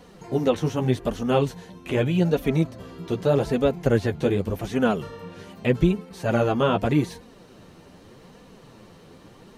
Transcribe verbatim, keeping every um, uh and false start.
un dels seus somnis personals que havien definit tota la seva trajectòria professional. Epi serà demà a París.